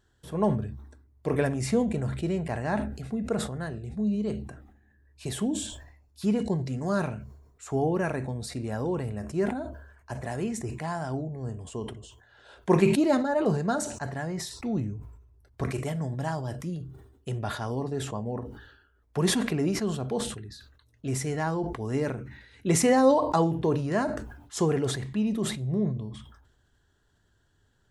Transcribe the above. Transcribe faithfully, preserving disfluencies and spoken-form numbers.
su nombre. Porque la misión que nos quiere encargar es muy personal, es muy directa. Jesús quiere continuar su obra reconciliadora en la tierra a través de cada uno de nosotros. Porque quiere amar a los demás a través tuyo. Porque te ha nombrado a ti embajador de su amor. Por eso es que le dice a sus apóstoles, les he dado poder, les he dado autoridad sobre los espíritus inmundos.